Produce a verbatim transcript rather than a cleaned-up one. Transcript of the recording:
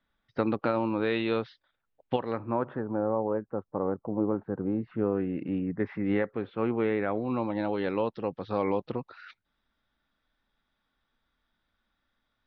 estando cada uno de ellos. Por las noches me daba vueltas para ver cómo iba el servicio y, y decidía, pues hoy voy a ir a uno, mañana voy al otro, pasado al otro.